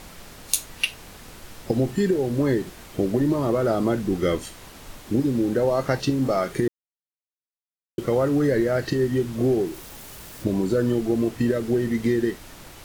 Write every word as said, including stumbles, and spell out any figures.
Omupiira omweru ogulimu amabala amaddugavu guli munda w'akatimba ake waliwo yali ateebye ggoolo mu muzannyo gw'omupiira gw'ebigere.